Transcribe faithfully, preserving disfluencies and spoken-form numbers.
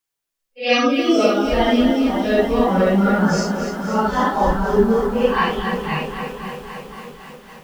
তেওঁলোকে জন্মদানী অদ্ৰব্য অৰণ্যৰ মাজত হঠাৎ অপূৰ্বৰূপে আহি আহি